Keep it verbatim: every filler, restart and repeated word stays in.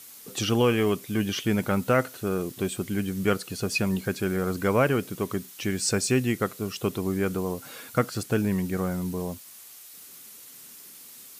Тяжело ли вот люди шли на контакт, то есть вот люди в Бердске совсем не хотели разговаривать, ты только через соседей как-то что-то выведывала. Как с остальными героями было?